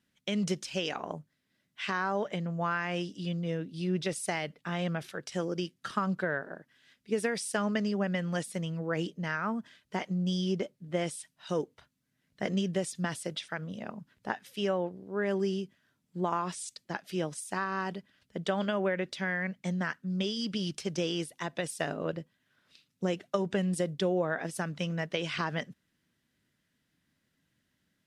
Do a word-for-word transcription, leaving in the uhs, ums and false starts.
in detail how and why you knew. You just said, I am a fertility conqueror, because there are so many women listening right now that need this hope, that need this message from you, that feel really lost, that feel sad, that don't know where to turn, and that maybe today's episode like opens a door of something that they haven't.